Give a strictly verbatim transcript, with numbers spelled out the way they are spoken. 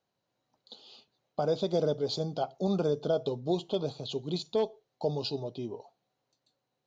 Parece que representa un retrato busto de Jesucristo como su motivo.